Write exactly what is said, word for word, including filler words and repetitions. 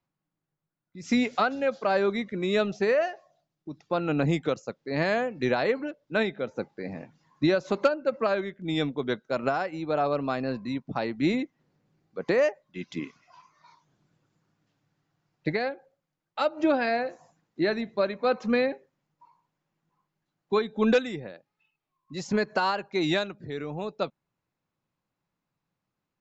किसी अन्य प्रायोगिक नियम से उत्पन्न नहीं कर सकते हैं, डिराइव्ड नहीं कर सकते हैं। यह स्वतंत्र प्रायोगिक नियम को व्यक्त कर रहा है, ई बराबर माइनस डी फाइव बी बटे डी टी। ठीक है। अब जो है यदि परिपथ में कोई कुंडली है जिसमें तार के एन फेरे हों तब